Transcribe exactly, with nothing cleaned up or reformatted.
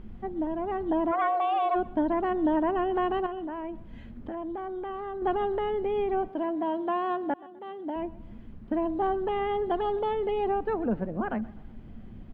Då